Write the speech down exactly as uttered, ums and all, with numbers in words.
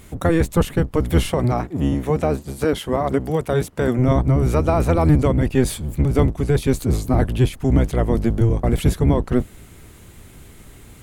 Puka jest troszkę podwyższona i woda zeszła, ale błota jest pełno. No, zalany domek jest, w domku też jest znak, gdzieś pół metra wody było, ale wszystko mokre.